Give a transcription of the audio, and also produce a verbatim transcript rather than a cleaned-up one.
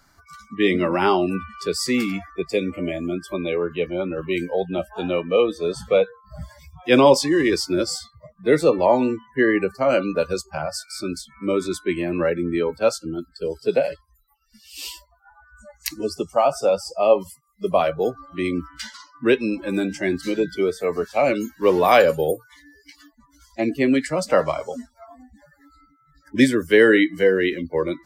being around to see the Ten Commandments when they were given or being old enough to know Moses. But in all seriousness, there's a long period of time that has passed since Moses began writing the Old Testament till today. Was the process of the Bible being written and then transmitted to us over time reliable? And can we trust our Bible? These are very, very important